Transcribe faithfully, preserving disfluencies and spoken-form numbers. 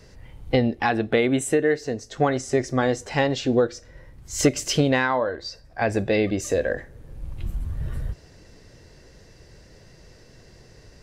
And as a babysitter, since twenty-six minus ten, she works sixteen hours as a babysitter.